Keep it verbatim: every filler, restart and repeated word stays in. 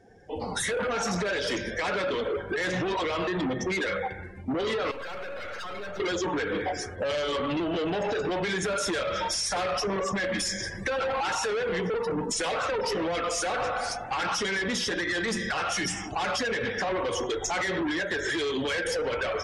ხელფასის გარეშე გადადო ეს ბოლო რამდენიმე კვირა მოიარო გადადა ხარიათი მეზობლები მოხდეს მობილიზაცია სარწმუნოების და ასევე ვიყოთ მზადხელში ვარ მზად არჩევნების შედეგების დაცვის არჩევნების თავებას უკვე წაგებულია ეს ეთხოვა და